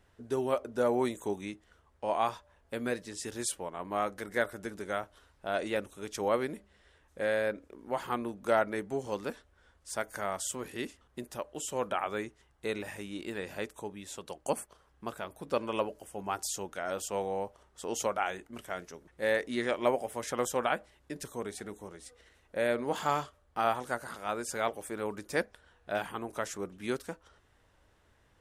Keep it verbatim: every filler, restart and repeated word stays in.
daawooyinkoogii oo ah emergency response ama gargaarka degdega ayaanu kaga jawaabaynay waxaanu gaarnay Buuhoodle saka suuxi inta u soo dhacday ee la hayay inay hayd koob iyo soddon qof markaan ku darno laba qof oo maanta soo soo soo soo dhacay markaan joogno ee iyo laba qof oo shalay soo dhacay inta ka horeysay ka horeysay ee waxa halka ka qaaday sagaal qof inay u dhinteen xanuunka shuban biyoodka